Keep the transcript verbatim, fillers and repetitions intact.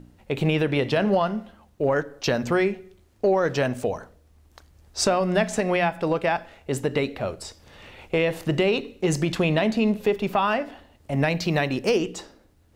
It can either be a Gen one, or Gen three, or a Gen four. So the next thing we have to look at is the date codes. If the date is between nineteen fifty-five and nineteen ninety-eight,